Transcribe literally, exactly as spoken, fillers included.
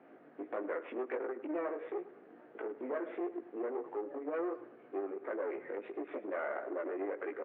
y faltar, sino que retirarse, retirarse, digamos, con cuidado de donde está la abeja. Es, esa es la, la medida precautoria.